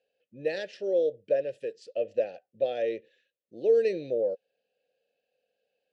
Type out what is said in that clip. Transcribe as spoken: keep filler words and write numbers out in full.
natural benefits of that by learning more.